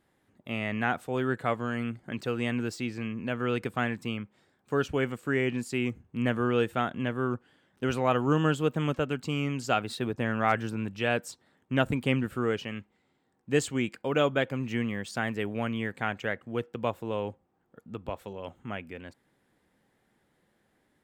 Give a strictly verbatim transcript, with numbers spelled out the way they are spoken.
and not fully recovering until the end of the season. Never really could find a team. First wave of free agency, never really found, never, there was a lot of rumors with him with other teams, obviously with Aaron Rodgers and the Jets. Nothing came to fruition. This week, Odell Beckham Junior signs a one-year contract with the Buffalo, the Buffalo, my goodness.